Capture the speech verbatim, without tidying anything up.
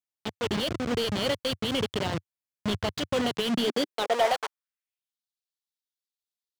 அப்படியே உன்னுடைய நேரத்தை வீணடிக்கிறாய். நீ கற்றுக்கொள்ள வேண்டியது கடலளவு.